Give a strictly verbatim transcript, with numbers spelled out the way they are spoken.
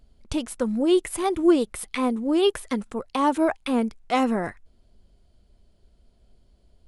It takes them weeks and weeks and weeks and forever and ever.